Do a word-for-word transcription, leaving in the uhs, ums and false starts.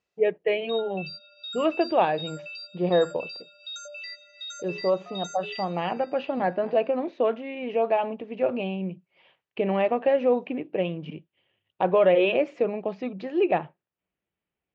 E eu tenho duas tatuagens de Harry Potter. Eu sou, assim, apaixonada, apaixonada. Tanto é que eu não sou de jogar muito videogame, porque não é qualquer jogo que me prende. Agora, esse eu não consigo desligar.